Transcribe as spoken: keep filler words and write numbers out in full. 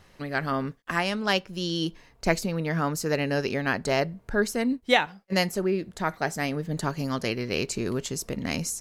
when we got home. I am like the text me when you're home so that I know that you're not dead person. Yeah. And then so we talked last night and we've been talking all day today too, which has been nice.